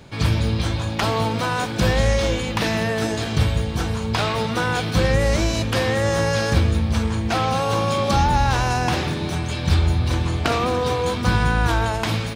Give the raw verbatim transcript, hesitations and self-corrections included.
Oh my baby, oh my baby, oh I, oh my.